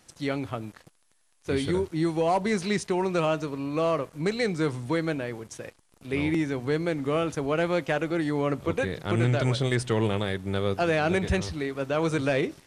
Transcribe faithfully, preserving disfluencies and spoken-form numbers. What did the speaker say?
young hunk. So you, you've obviously stolen the hearts of a lot of, millions of women, I would say. Ladies or women, girls, or whatever category you want to put okay. it. Put unintentionally it stolen, and I'd never... Are they unintentionally, but that was a lie.